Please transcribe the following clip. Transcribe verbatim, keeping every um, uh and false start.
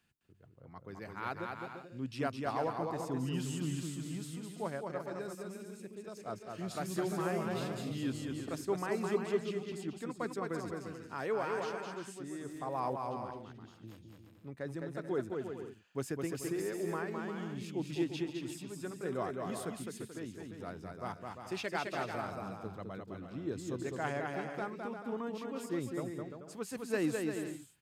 É uma coisa, uma coisa errada, errada, no dia, no dia tal aconteceu isso, isso, isso, isso, correto, para fazer assim, você fez assado. Para ser o mais, isso, para ser o mais objetivo possível, porque não pode ser uma coisa assim, ah, eu acho que você fala algo mais. Não quer dizer muita coisa. Você tem que ser o mais objetivo possível, dizendo para ele, olha, isso aqui que você fez, você chegar atrasado no seu trabalho todo dia, sobrecarrega quem está no teu turno antes de você. Então, se você fizer isso,